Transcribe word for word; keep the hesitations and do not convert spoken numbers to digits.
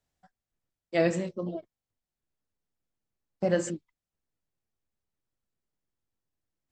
Y a veces es como, pero sí,